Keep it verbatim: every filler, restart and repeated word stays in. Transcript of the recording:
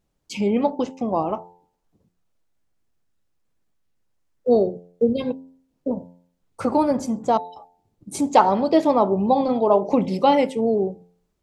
제일 먹고 싶은 거 알아? 어, 왜냐면, 어, 그거는 진짜, 진짜 아무 데서나 못 먹는 거라고 그걸 누가 해줘.